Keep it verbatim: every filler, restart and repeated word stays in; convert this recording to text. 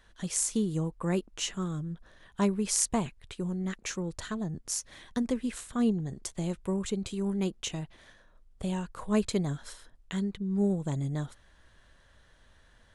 I see your great charm. I respect your natural talents and the refinement they have brought into your nature. They are quite enough, and more than enough.